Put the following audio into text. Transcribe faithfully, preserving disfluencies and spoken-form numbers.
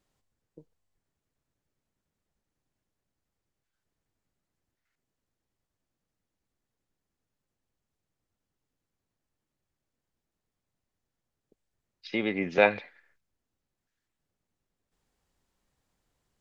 Civilizzare.